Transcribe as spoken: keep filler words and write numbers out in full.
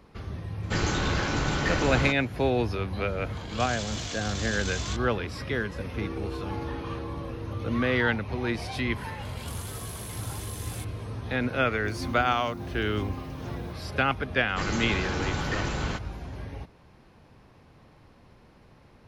A couple of handfuls of uh, violence down here that really scared some people. So the mayor and the police chief and others vowed to stomp it down immediately. So